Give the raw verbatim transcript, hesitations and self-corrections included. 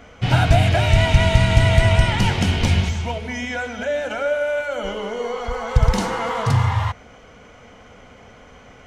My baby wrote me a letter.